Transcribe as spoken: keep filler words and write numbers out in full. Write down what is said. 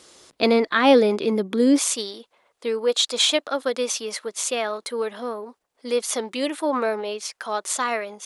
and an island in the blue sea through which the ship of Odysseus would sail toward home lived some beautiful mermaids called Sirens.